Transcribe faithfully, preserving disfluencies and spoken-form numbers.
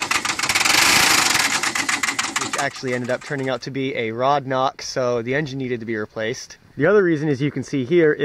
which actually ended up turning out to be a rod knock, so the engine needed to be replaced. The other reason, as you can see here,